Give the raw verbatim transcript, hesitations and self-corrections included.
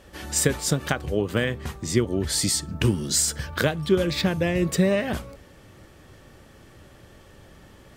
sept cent quatre-vingts zéro six douze. Radio El Shaddai Inter.